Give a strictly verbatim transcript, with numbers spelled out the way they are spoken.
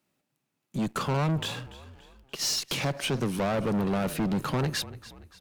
you can't capture the vibe on the live feed, you can't explain